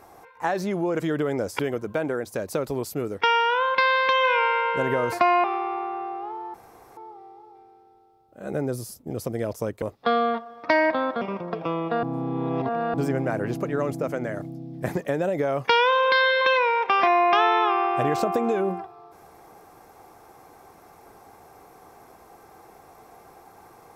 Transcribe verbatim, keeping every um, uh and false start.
as you would if you were doing this, doing it with the bender instead. So it's a little smoother. Then it goes. And then there's, you know, something else like, uh, doesn't even matter. Just put your own stuff in there. And, and then I go, and here's something new.